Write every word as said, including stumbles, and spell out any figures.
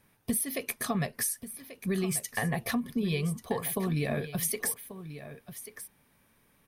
Pacific Comics Pacific released Comics an accompanying portfolio, accompanying of six portfolio of six